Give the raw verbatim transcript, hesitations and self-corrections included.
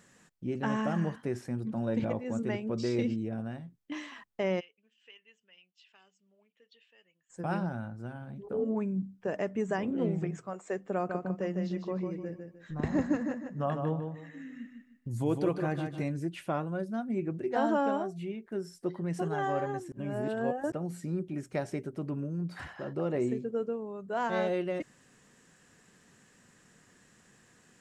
E ele não está Ah, amortecendo tão legal quanto ele infelizmente. poderia, né? É, infelizmente faz muita diferença, viu? Faz, ah, então, Muita. É pisar em é, nuvens quando você troca com tênis de corrida. não, não vou, vou trocar de tênis e te falo, mas não, amiga, obrigado pelas Aham, dicas. Estou por começando agora nesse, não existe golpe nada. tão simples que aceita todo mundo. Aceita Adorei. todo mundo. Ah, É, ele é